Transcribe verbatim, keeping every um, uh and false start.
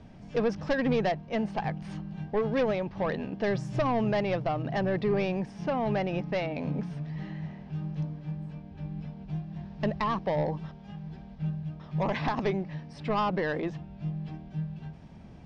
It was clear to me that insects were really important. There's so many of them, and they're doing so many things. An apple, or having strawberries.